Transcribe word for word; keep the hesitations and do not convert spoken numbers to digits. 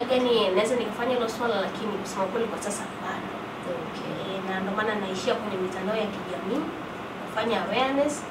Yaani naweza nikafanya hilo swala, lakini kusema kweli kwa sasa bado. Okay. Na ndio maana naishia kwenye mitandao ya kijamii kufanya awareness.